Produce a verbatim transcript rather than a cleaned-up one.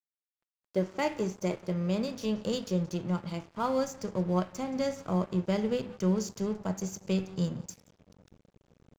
The fact is that the managing agent did not have powers to award tenders or evaluate those to participate in.